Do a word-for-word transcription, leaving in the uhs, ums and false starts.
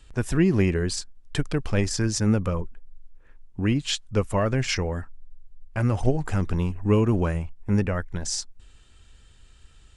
The three leaders took their places in the boat, reached the farther shore, and the whole company rowed away in the darkness.